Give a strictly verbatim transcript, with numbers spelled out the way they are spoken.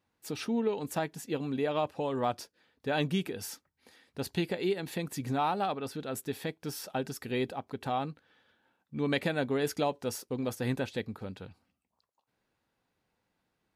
zur Schule und zeigt es ihrem Lehrer Paul Rudd, der ein Geek ist. Das P K E empfängt Signale, aber das wird als defektes altes Gerät abgetan. Nur McKenna Grace glaubt, dass irgendwas dahinter stecken könnte.